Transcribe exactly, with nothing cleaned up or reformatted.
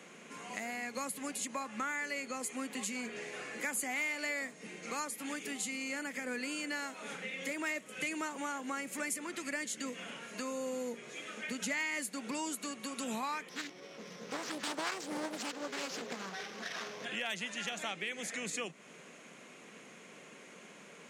É, gosto muito de Bob Marley, gosto muito de Cássia Eller, gosto muito de Ana Carolina. Tem uma, tem uma, uma, uma influência muito grande do, do, do jazz, do blues, do, do, do rock. E a gente já sabemos que o seu